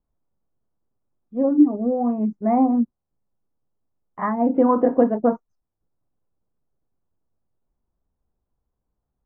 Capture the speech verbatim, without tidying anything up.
reuniões, né? Aí tem outra coisa que eu